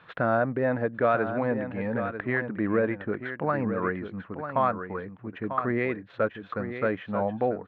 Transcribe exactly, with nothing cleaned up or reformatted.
This time, Ben had got his wind again and appeared to be ready to explain the reason for the conflict which had created such a sensation on board.